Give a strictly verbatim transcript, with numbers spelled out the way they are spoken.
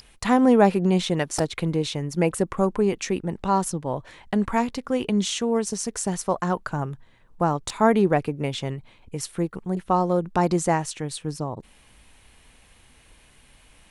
Timely recognition of such conditions makes appropriate treatment possible and practically ensures a successful outcome, while tardy recognition is frequently followed by disastrous results.